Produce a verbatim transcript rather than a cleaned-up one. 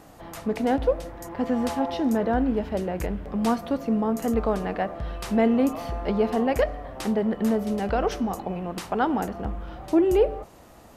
ምክንያቱም ከተዘታችን መዳን እየፈለግን ማስቶት የማንፈልገው ነገር መሌት እየፈለግን እነዚህ ነገሮች ማቆም ይኖርብናል ማለት ነው ሁሌ